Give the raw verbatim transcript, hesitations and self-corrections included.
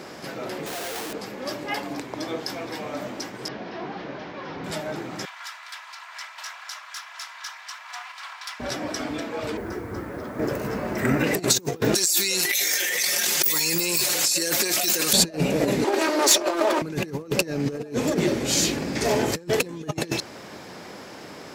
तस्वीर वाहिनी सीआरपीएफ की तरफ से कम्युनिटी हॉल के अंदर